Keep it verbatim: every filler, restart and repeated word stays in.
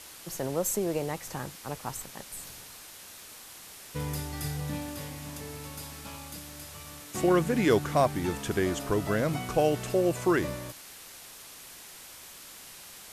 And we'll see you again next time on Across the Fence. For a video copy of today's program, call toll-free